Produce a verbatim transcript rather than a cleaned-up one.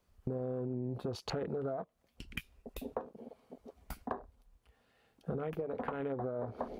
Then just tighten it up. And I get it kind of a